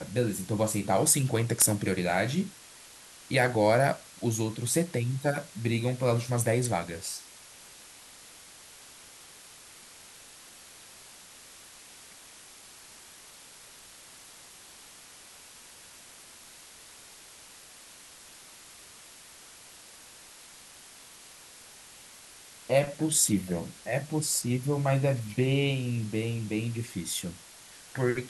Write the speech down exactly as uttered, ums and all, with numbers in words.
Beleza, então eu vou aceitar os cinquenta que são prioridade. E agora os outros setenta brigam pelas últimas dez vagas. É possível, é possível, mas é bem, bem, bem difícil. Porque